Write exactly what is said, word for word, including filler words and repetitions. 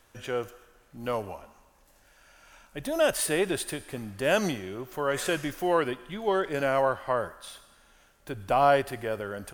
of no one. I do not say this to condemn you, for I said before that you were in our hearts, to die together and to